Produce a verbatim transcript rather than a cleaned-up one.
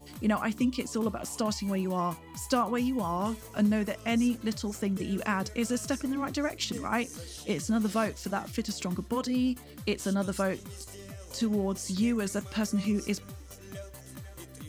You know, I think it's all about starting where you are. Start where you are and know that any little thing that you add is a step in the right direction, right? It's another vote for that fitter, stronger body. It's another vote towards you as a person who is